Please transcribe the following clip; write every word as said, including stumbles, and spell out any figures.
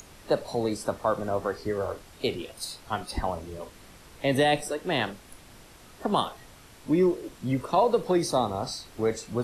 the police department over here are idiots, I'm telling you. And Zach's like, ma'am, come on. We, you called the police on us, which was